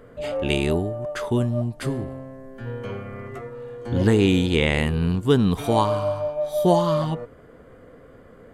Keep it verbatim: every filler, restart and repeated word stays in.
留春住。泪眼问花，花